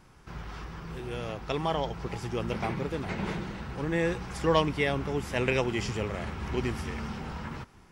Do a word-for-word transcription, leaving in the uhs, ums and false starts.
कलमारा operator से जो अंदर काम करते हैं ना, उन्होंने स्लो डाउन किया, उनका कुछ सैलरी का कुछ इशू चल रहा है दो दिन से।